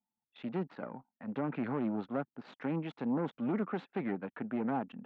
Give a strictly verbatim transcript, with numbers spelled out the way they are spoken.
She did so, and Don Quixote was left the strangest and most ludicrous figure that could be imagined.